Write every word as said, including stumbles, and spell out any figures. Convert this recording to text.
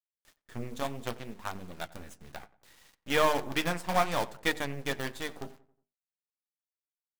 긍정적인 반응을 나타냈습니다. 이어 우리는 상황이 어떻게 전개될지